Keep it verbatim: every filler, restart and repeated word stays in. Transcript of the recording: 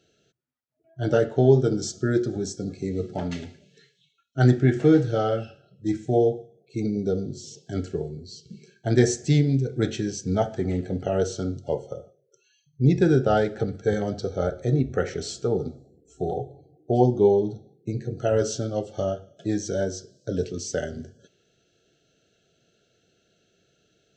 And I called, and the spirit of wisdom came upon me. And he preferred her before kingdoms and thrones, and esteemed riches nothing in comparison of her. Neither did I compare unto her any precious stone, for all gold in comparison of her is as a little sand.